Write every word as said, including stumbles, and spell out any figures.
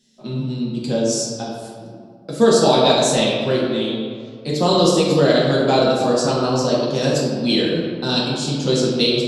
Mhm, because of first of all, I gotta say, great name. It's one of those things where I heard about it the first time and I was like, "Okay, that's weird, uh, interesting choice of names."